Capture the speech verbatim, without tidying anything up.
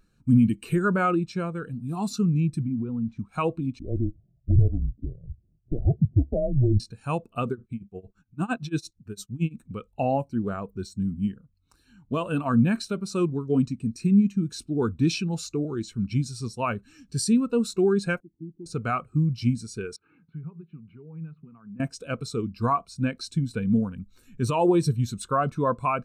We need to care about each other, and we also need to be willing to help each other whenever we can. So I hope you find ways to help other people, not just this week, but all throughout this new year. Well, in our next episode, we're going to continue to explore additional stories from Jesus' life to see what those stories have to teach us about who Jesus is. So we hope that you'll join us when our next episode drops next Tuesday morning. As always, if you subscribe to our podcast,